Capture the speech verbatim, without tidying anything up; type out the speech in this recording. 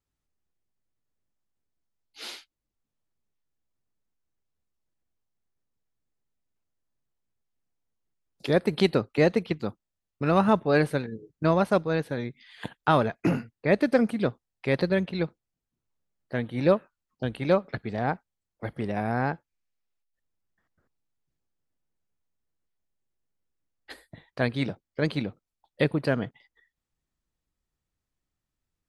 Quédate quieto, quédate quieto. No vas a poder salir. No vas a poder salir. Ahora, quédate tranquilo, quédate tranquilo. Tranquilo, tranquilo. Respira, respira. Tranquilo, tranquilo. Escúchame.